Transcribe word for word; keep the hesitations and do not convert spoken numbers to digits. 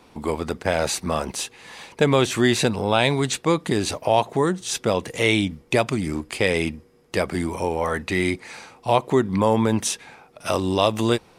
over the past months. The most recent language book is Awkward, spelled A W K W O R D, Awkward Moments, a Lovely